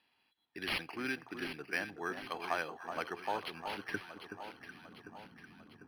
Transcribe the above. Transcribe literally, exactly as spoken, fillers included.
It is included within the Van Wert, Ohio Micropolitan Statistical Area.